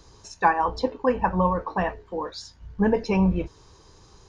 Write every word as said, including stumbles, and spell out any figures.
style typically have lower clamp force, limiting the